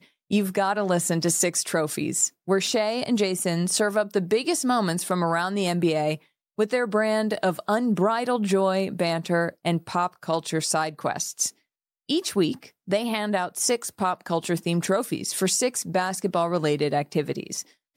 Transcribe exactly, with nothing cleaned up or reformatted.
you've got to listen to Six Trophies, where Shay and Jason serve up the biggest moments from around the N B A with their brand of unbridled joy, banter, and pop culture side quests. Each week, they hand out six pop culture-themed trophies for six basketball-related activities.